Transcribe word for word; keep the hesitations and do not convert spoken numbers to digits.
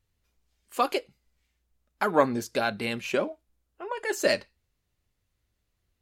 fuck it. I run this goddamn show. And like I said,